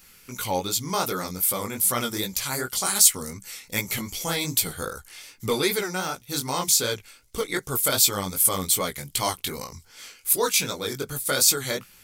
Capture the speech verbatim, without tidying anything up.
and called his mother on the phone in front of the entire classroom and complained to her. Believe it or not, his mom said, "Put your professor on the phone so I can talk to him." Fortunately, the professor had